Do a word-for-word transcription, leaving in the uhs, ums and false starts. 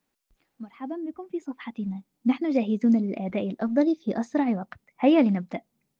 مرحبا بكم في صفحتنا. نحن جاهزون للأداء الأفضل في أسرع وقت. هيا لنبدأ.